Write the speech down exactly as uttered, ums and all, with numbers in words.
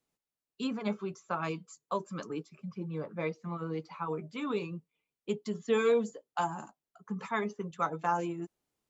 even if we decide ultimately to continue it very similarly to how we're doing, it deserves a, a comparison to our values